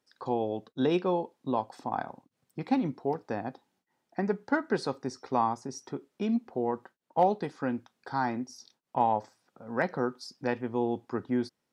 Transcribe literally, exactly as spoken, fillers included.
called Lego log file. You can import that, and the purpose of this class is to import all different kinds of records that we will produce.